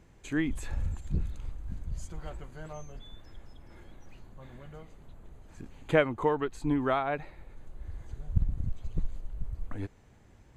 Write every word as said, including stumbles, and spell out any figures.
Streets. Still got the vent on the on the windows. Kevin Corbett's new ride.